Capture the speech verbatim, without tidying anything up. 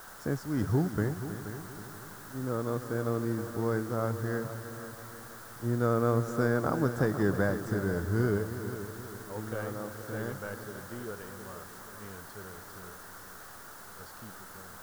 Since we hooping, you know what I'm saying, on these boys out here, you know what I'm saying, I'm going to take it back to the hood. Okay, you know what I'm saying? Take it back to the D or the M I? Yeah, to the, to the, let's keep it going.